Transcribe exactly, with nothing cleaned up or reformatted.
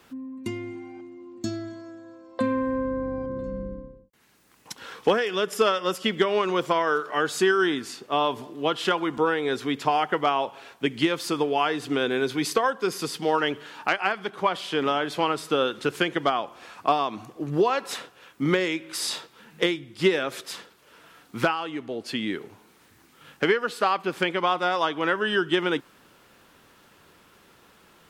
Well, hey, let's uh, let's keep going with our, our series of What Shall We Bring as we talk about the gifts of the wise men. And as we start this this morning, I, I have the question I just want us to, to think about. Um, what makes a gift valuable to you? Have you ever stopped to think about that? Like whenever you're given a